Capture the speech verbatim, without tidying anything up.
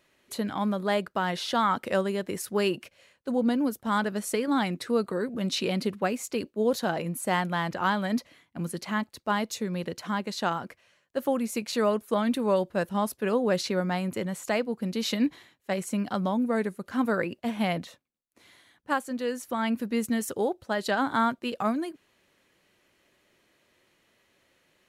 On the leg by a shark earlier this week. The woman was part of a sea lion tour group when she entered waist-deep water in Sandland Island and was attacked by a two-metre tiger shark. The forty-six-year-old flown to Royal Perth Hospital, where she remains in a stable condition, facing a long road of recovery ahead. Passengers flying for business or pleasure aren't the only